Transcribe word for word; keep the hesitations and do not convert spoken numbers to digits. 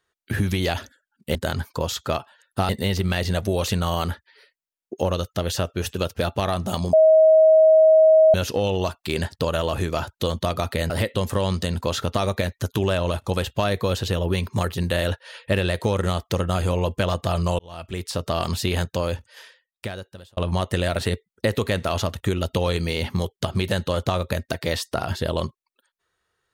hyviä etän, koska ensimmäisinä vuosinaan odotettavissa pystyvät vielä parantamaan mun myös ollakin todella hyvä tuon takakentän, tuon frontin, koska takakenttä tulee ole kovissa paikoissa. Siellä on Wink Martindale edelleen koordinaattorina, jolloin pelataan nollaa ja blitzataan. Siihen toi käytettävissä oleva materiaali etukentän osalta kyllä toimii, mutta miten toi takakenttä kestää? Siellä on